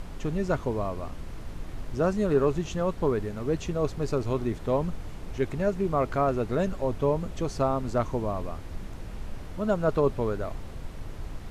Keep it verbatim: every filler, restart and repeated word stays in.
čo nezachováva. Zazneli rozličné odpovede, no väčšinou sme sa zhodli v tom, že kňaz by mal kázať len o tom, čo sám zachováva. On nám na to odpovedal: